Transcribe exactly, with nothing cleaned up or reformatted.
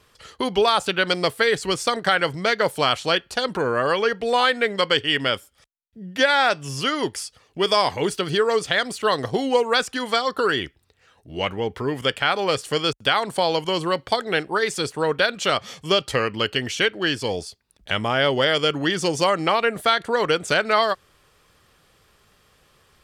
who blasted him in the face with some kind of mega flashlight, temporarily blinding the behemoth. Gadzooks! With a host of heroes hamstrung, who will rescue Valkyrie? What will prove the catalyst for this downfall of those repugnant racist rodentia, the turd-licking shit weasels? Am I aware that weasels are not in fact rodents and are